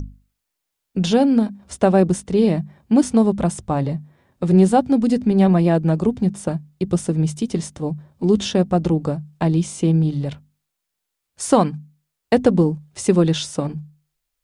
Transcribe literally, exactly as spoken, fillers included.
«Дженна, вставай быстрее, мы снова проспали. Внезапно будет меня моя одногруппница и по совместительству лучшая подруга Алисия Миллер». Сон. Это был всего лишь сон.